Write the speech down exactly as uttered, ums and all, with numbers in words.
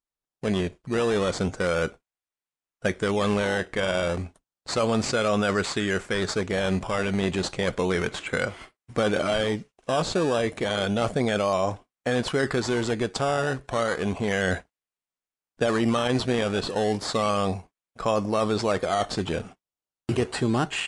when you really listen to it. Like the one lyric, uh, someone said I'll never see your face again, part of me just can't believe it's true. But I also like uh, Nothing at All, and it's weird because there's a guitar part in here that reminds me of this old song called Love is Like Oxygen. You get too much?